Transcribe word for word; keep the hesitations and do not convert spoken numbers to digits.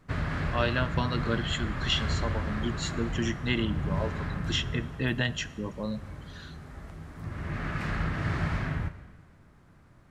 Ailem falan da garipsiyordu kışın sabahın yedisinde bu çocuk nereye gidiyor, Alfa'nın dış ev, evden çıkıyor falan.